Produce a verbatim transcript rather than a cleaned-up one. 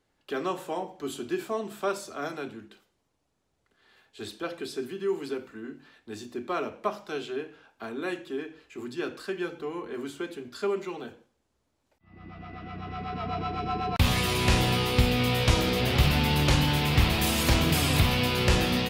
qu'un enfant peut se défendre face à un adulte. J'espère que cette vidéo vous a plu. N'hésitez pas à la partager, à liker. Je vous dis à très bientôt et vous souhaite une très bonne journée.